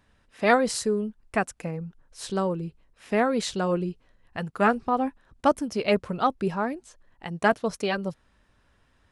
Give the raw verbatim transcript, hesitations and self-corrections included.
Very soon Cat came, slowly, very slowly, and Grandmother buttoned the apron up behind, and that was the end of